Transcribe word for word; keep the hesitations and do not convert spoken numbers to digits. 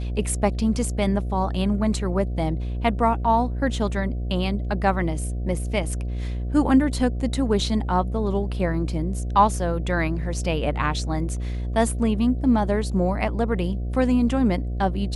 expecting to spend the fall and winter with them, had brought all her children and a governess, Miss Fisk, who undertook the tuition of the little Carringtons, also during her stay at Ashlands, thus leaving the mothers more at liberty for the enjoyment of each